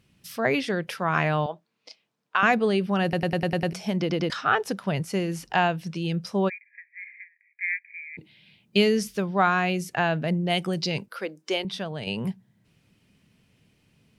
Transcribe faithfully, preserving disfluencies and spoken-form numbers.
Fraser trial, I believe one of the, the, the, the intended consequences of the employer is the rise of a negligent credentialing